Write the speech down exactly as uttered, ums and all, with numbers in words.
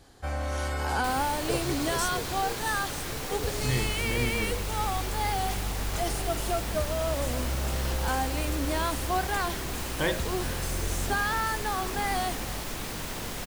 Άλλη μια φορά που πνίγομαι, έστω πιωτό. Άλλη μια φορά που χάνομαι.